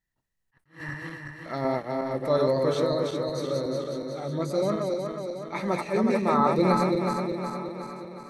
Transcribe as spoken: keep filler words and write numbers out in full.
آه آه طيب اخش اخش آه، مثلا احمد حلمي مع دنيا سمير غانم.